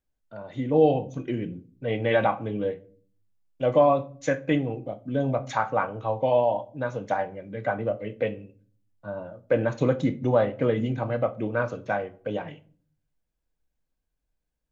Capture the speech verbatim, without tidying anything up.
อ่าฮีโร่คนอื่นในในระดับหนึ่งเลยแล้วก็เซตติ้งแบบเรื่องแบบฉากหลังเขาก็น่าสนใจเหมือนกันด้วยการที่แบบเฮ้ยเป็นอ่าเป็นนักธุรกิจด้วยก็เลยยิ่งทำให้แบบดูน่าสนใจไปใหญ่